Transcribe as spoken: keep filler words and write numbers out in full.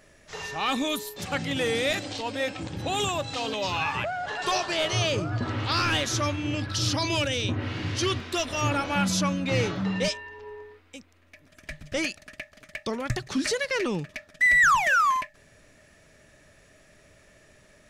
সাহস থাকিলে তবে খোলো তলোয়ার। তবে রে আয় সম্মুখ সমরে, যুদ্ধ কর আমার সঙ্গে। এই তলোয়ারটা খুলছে না কেন?